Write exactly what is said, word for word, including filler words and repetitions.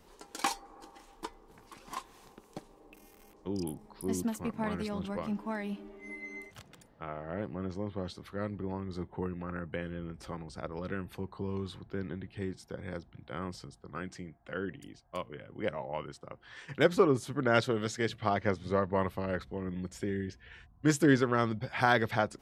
Ooh, clue. This must be part of the old working quarry. Alright, miner's lunchbox. The forgotten belongings of quarry miner abandoned in tunnels. Had a letter in full clothes within indicates that it has been down since the nineteen thirties. Oh yeah, we got all this stuff. An episode of the Supernatural Investigation Podcast, Bizarre Bonfire, exploring the mysteries, mysteries around the Hag of Hats.